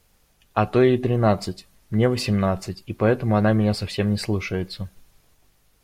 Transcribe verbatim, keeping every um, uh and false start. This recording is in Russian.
А то ей тринадцать, мне восемнадцать, и поэтому она меня совсем не слушается.